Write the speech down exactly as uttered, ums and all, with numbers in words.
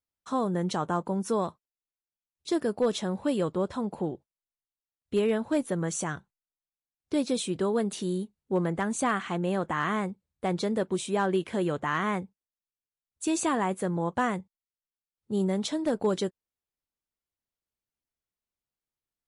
后能找到工作。这个过程会有多痛苦？别人会怎么想？对这许多问题，我们当下还没有答案，但真的不需要立刻有答案。接下来怎么办？你能撑得过这